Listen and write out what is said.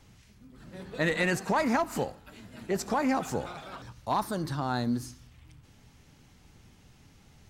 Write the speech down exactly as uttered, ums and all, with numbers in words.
And, and it's quite helpful. It's quite helpful. Oftentimes,